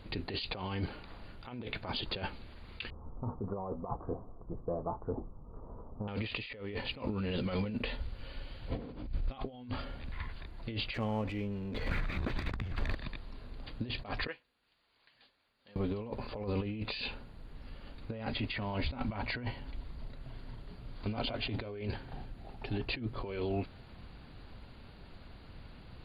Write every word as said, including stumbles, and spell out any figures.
did this time, and the capacitor. That's the drive battery, the spare battery. Now just to show you, it's not running at the moment. That one is charging this battery. There we go, look, follow the leads. They actually charge that battery, and that's actually going to the two coiled